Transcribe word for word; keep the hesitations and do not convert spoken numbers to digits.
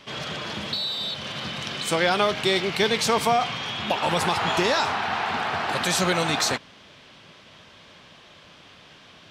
Soriano gegen Königshofer. Boah, was macht denn der? Das habe ich noch nie gesehen.